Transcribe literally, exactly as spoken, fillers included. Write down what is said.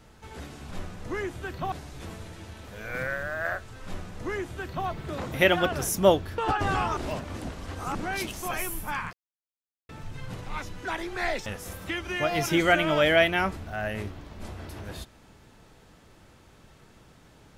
Hit him with the smoke. What, is he running away right now? I